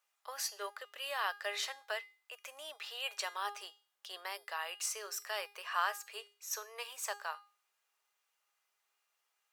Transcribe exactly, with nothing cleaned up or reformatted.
उस लोकप्रिय आकर्षण पर इतनी भीड़ जमा थी कि मैं गाइड से उसका इतिहास भी सुन नहीं सका।